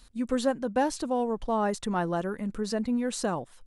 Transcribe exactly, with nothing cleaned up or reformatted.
You present the best of all replies to my letter in presenting yourself.